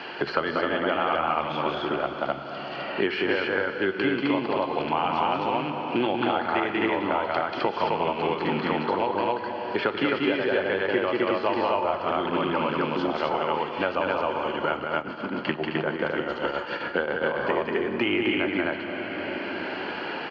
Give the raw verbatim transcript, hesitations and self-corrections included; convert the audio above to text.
Összeviszonylag háromszor születtem. És ő kint lakon mázon, nokák, déli nokák, sokan volt kint lakok, és a két gyereket a zavart, hogy úgy mondjam, hogy nyomozára, hogy ne zavarj be, kibukítják a dédinek.